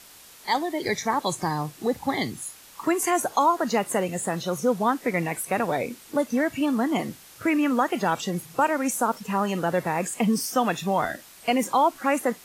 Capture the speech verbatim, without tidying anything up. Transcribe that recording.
Elevate your travel style with Quince. Quince has all the jet-setting essentials you'll want for your next getaway, like European linen, premium luggage options, buttery soft Italian leather bags, and so much more. And is all priced at